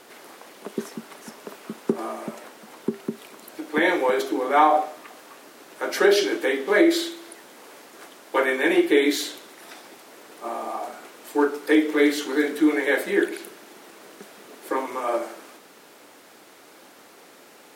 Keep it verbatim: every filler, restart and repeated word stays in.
Uh, the plan was to allow attrition to take place, but in any case, uh, for it to take place within two and a half years from uh,